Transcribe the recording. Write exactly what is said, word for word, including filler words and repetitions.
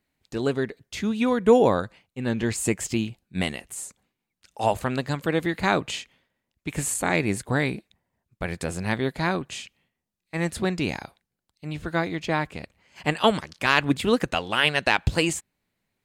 delivered to your door in under sixty minutes. All from the comfort of your couch. Because society is great, but it doesn't have your couch. And it's windy out. And you forgot your jacket. And oh my God, would you look at the line at that place?